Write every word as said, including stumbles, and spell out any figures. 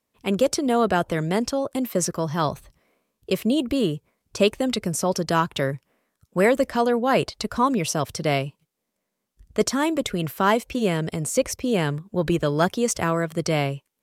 and get to know about their mental and physical health. If need be, take them to consult a doctor. Wear the color white to calm yourself today. The time between five p m and six p m will be the luckiest hour of the day.